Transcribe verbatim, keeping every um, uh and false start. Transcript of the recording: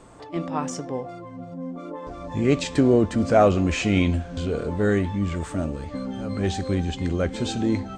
impossible. The H two O two thousand machine is uh, very user-friendly. Uh, basically, you just need electricity,